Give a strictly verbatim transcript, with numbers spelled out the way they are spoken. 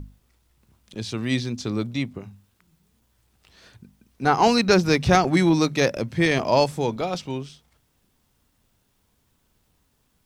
It's a reason to look deeper. Not only does the account we will look at appear in all four Gospels,